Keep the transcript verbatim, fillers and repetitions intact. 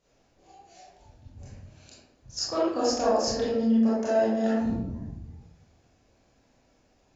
сколько осталось времени по таймеру